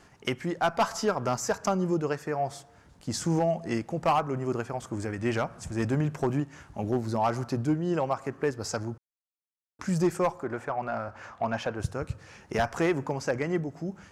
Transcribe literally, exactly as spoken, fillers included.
Et puis, à partir d'un certain niveau de référence, qui souvent est comparable au niveau de référence que vous avez déjà, si vous avez deux mille produits, en gros, vous en rajoutez deux mille en marketplace, bah, ça vous plus d'efforts que de le faire en, a, en achat de stock. Et après, vous commencez à gagner beaucoup.